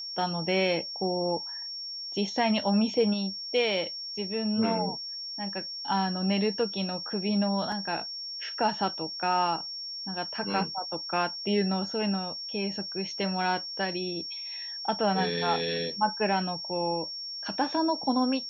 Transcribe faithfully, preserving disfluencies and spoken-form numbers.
たので、こう、実際にお店に行って、自分うん。の、なんか、あの、寝る時の首の、なんか、深さとか、なんかうん。高さとかっていうのを、そういうのを計測してもらったり、あとはなんか、えー、枕のこう、硬さの好み